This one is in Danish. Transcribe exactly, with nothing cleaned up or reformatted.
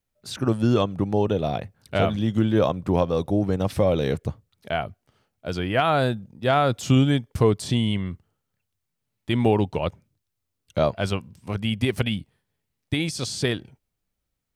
så skal du vide, om du må det eller ej. Så ja. er det ligegyldigt, om du har været gode venner før eller efter. Ja, altså jeg, jeg er tydeligt på team, det må du godt. Ja. Altså, fordi det, fordi det i sig selv,